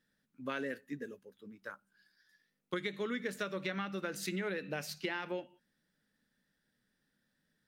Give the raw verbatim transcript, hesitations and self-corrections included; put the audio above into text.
valerti dell'opportunità. Poiché colui che è stato chiamato dal Signore da schiavo